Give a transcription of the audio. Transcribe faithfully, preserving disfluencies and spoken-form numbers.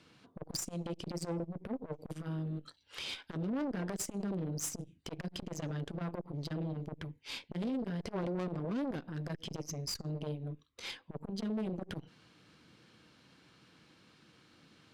okusindiikiriza olubuto okuvaamu. Amawanga agasinga mu nsi tegakkiriza bantu baago kuggyamu embuto, naye ng'ate waliwo amawanga agakkiriza ensonga eno. Okuggyamu embuto